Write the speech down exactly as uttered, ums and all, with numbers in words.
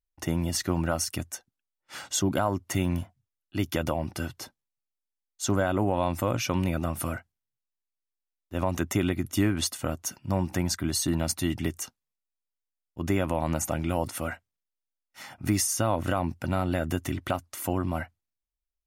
Ting i skumrasket såg allting likadant ut. Såväl ovanför som nedanför. Det var inte tillräckligt ljust för att någonting skulle synas tydligt. Och det var han nästan glad för. Vissa av ramperna ledde till plattformar.